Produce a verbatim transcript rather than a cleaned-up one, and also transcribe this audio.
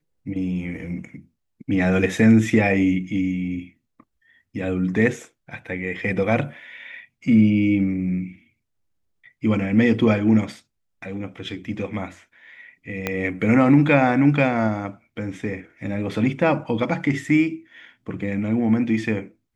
mi, mi adolescencia y, y- y adultez hasta que dejé de tocar. Y, y bueno, en el medio tuve algunos, algunos proyectitos más. Eh, pero no, nunca, nunca pensé en algo solista, o capaz que sí, porque en algún momento hice